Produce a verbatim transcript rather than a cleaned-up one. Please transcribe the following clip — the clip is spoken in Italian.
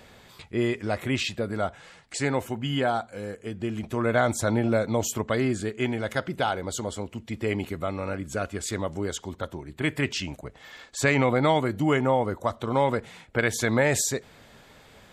e la crescita della xenofobia eh, e dell'intolleranza nel nostro paese e nella capitale, ma insomma sono tutti temi che vanno analizzati assieme a voi ascoltatori. tre tre cinque sei nove nove due nove quattro nove per sms.